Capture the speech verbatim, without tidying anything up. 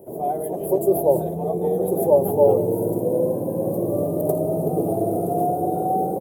Fire engine. Foot to the floor. Foot to the floor and forward.